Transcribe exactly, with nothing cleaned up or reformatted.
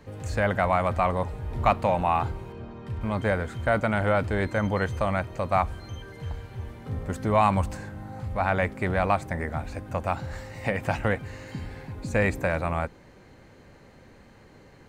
selkävaivat alkoi katoamaan. No tietysti käytännön hyötyjä tempurista on, että tota, pystyy aamusta vähän leikkiä vielä lastenkin kanssa, että tota, ei tarvi seistä ja sanoa, että